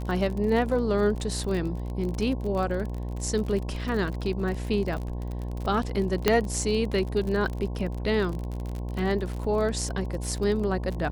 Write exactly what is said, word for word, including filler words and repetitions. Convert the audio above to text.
I have never learned to swim. In deep water, simply cannot keep my feet up. But in the Dead Sea, they could not be kept down. And of course, I could swim like a duck.